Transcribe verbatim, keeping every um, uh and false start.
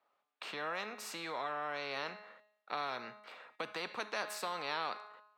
Curran, C U R R A N. Um, but they put that song out,